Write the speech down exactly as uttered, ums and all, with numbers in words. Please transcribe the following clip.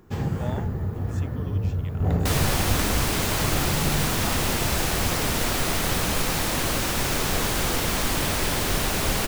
con psicologia.